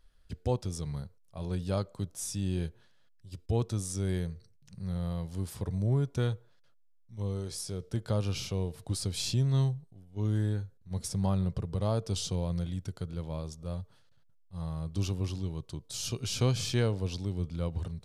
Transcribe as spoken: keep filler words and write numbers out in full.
гіпотезами, але як ці гіпотези ви формуєте? Ось ти кажеш, що вкусовщину ви максимально прибираєте, що аналітика для вас, да? Дуже важливо тут. Що, що ще важливо для обґрунтування?